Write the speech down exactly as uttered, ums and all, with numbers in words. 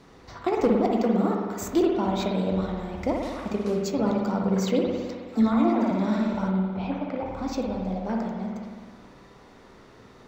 අනතුරුව එතුමා අස්ගිරි පාර්ශවයේ මහානායක අතිපූජ්‍ය වාරකාගුරු ශ්‍රී ඥානරත්න නාහිමිපාණන් පැහැදිලි කළ ආශිර්වාද ලබා ගන්නත්